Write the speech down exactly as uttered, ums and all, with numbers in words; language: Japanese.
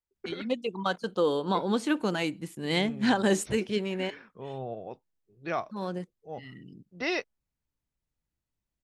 夢っていうか、まあちょっと、まあ面白くないですね。うん。話的にね。うん。いや、そうですうんね。で、